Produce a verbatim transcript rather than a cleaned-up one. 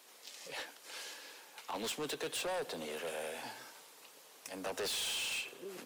Anders moet ik het sluiten hier. En dat is